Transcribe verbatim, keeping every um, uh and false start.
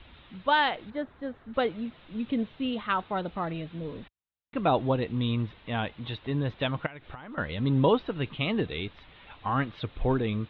But just, just, but you, you can see how far the party has moved. Think about what it means uh, just in this Democratic primary. I mean, most of the candidates aren't supporting